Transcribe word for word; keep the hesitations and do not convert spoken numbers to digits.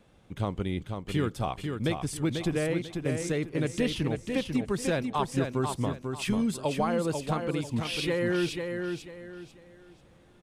Company, company, Pure Talk. Pure Make Talk. the switch, Make today, the switch today and save and an additional fifty percent off your first month. month. Choose a wireless Choose a company wireless who company shares, shares